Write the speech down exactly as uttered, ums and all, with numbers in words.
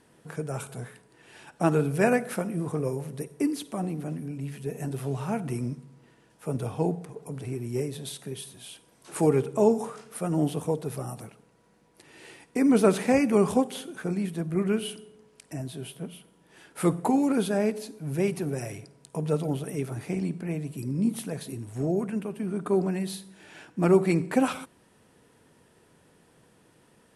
gedachtig aan het werk van uw geloof, de inspanning van uw liefde en de volharding van de hoop op de Heer Jezus Christus, voor het oog van onze God de Vader. Immers dat gij door God, geliefde broeders en zusters, verkoren zijt, weten wij, opdat onze evangelieprediking niet slechts in woorden tot u gekomen is, maar ook in kracht